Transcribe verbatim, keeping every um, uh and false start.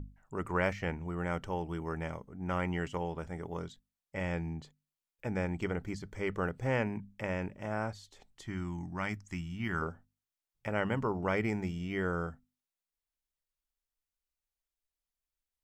regression. We were now told we were now nine years old, I think it was, and and then given a piece of paper and a pen and asked to write the year. And I remember writing the year